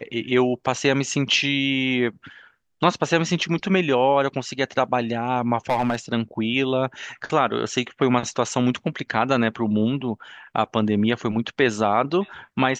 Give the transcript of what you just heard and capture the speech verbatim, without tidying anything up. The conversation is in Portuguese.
Eu passei a me sentir. Nossa, passei a me sentir muito melhor, eu conseguia trabalhar de uma forma mais tranquila. Claro, eu sei que foi uma situação muito complicada, né, para o mundo, a pandemia foi muito pesado, mas